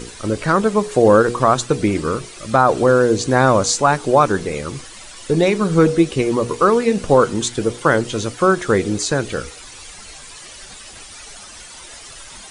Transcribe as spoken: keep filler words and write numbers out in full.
On the account of a ford across the Beaver, about where is now a slack water dam, the neighborhood became of early importance to the French as a fur trading center.